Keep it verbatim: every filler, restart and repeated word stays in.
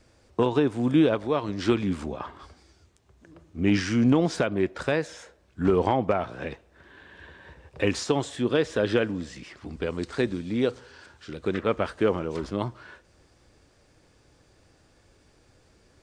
aurait voulu avoir une jolie voix. Mais Junon, sa maîtresse, le rembarrait. Elle censurait sa jalousie. Vous me permettrez de lire, je ne la connais pas par cœur malheureusement.